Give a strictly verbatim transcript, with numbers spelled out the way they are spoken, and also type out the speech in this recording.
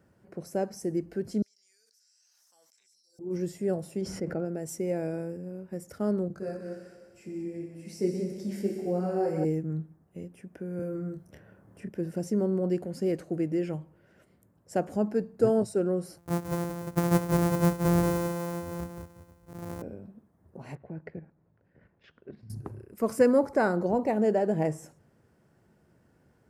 Pour ça, c'est des petits où je suis en Suisse, c'est quand même assez euh, restreint, donc euh, tu, tu sais vite qui fait quoi et, et tu peux, tu peux facilement demander conseil et trouver des gens. Ça prend un peu de temps selon... Euh, ouais, quoique... Forcément que tu as un grand carnet d'adresses.